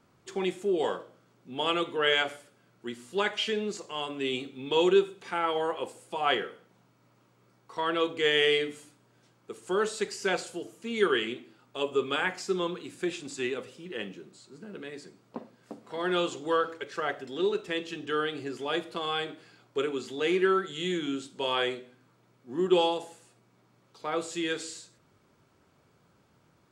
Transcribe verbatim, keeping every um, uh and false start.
twenty-four, monograph Reflections on the Motive Power of Fire. Carnot gave the first successful theory of the maximum efficiency of heat engines. Isn't that amazing? Carnot's work attracted little attention during his lifetime, but it was later used by Rudolf Clausius